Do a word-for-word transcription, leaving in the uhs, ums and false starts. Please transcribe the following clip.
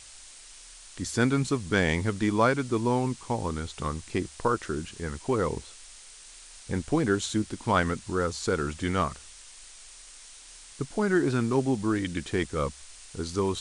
Descendants of Bang have delighted the lone colonist on Cape Partridge in quails, and pointers suit the climate whereas setters do not. The pointer is a noble breed to take up, as those